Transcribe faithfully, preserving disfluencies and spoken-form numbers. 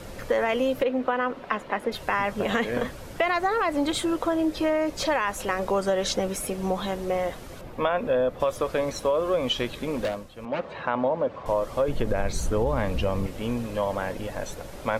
ولی فکر میکنم از پسش بر بیان. به نظرم از اینجا شروع کنیم که چرا اصلا گزارش نویسی مهمه. من پاسخ این سوال رو این شکلی میدم که ما تمام کارهایی که در سئو انجام میدیم نامرئی هستن. من